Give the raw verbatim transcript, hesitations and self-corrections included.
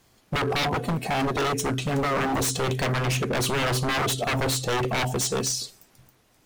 Republican candidates routinely run the state governorship as well as most other state offices.